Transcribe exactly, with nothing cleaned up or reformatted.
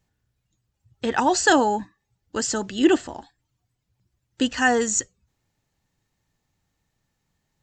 it also was so beautiful because